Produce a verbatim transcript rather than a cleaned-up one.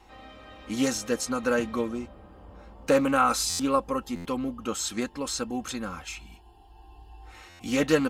Jezdec na Draigovi, temná síla proti tomu, kdo světlo sebou přináší. Jeden